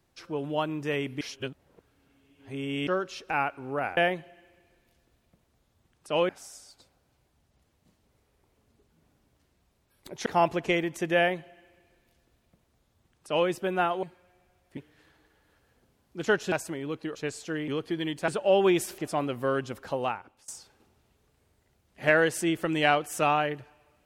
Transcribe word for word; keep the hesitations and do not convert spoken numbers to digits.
will one day be the church at rest. Okay? It's always it's complicated today. It's always been that way. The Church Testament, you look through history, you look through the New Testament, always it's on the verge of collapse. Heresy from the outside,